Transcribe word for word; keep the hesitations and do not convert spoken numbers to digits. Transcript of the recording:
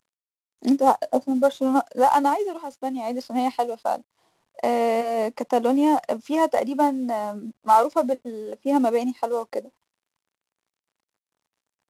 أنت أصلًا برشلونة لأ أنا عايزة أروح أسبانيا عادي عشان هي حلوة فعلًا. آآ كاتالونيا فيها تقريبًا معروفة بال فيها مباني حلوة وكده.